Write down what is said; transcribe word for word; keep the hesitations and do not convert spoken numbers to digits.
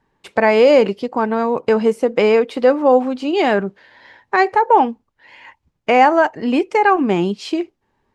Pra ele que quando eu, eu receber eu te devolvo o dinheiro. Aí tá bom. Ela literalmente